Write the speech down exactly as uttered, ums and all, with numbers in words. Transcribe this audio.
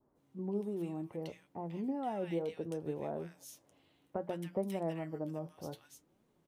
movie we went to. I have no idea what the movie was. But the thing that I remember the most was